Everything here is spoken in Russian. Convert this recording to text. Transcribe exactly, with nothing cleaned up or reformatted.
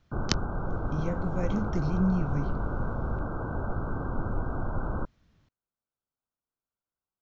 Я говорю, ты ленивый.